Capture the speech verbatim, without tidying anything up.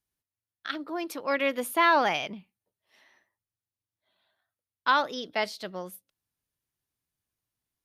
I'm going to order the salad. I'll eat vegetables.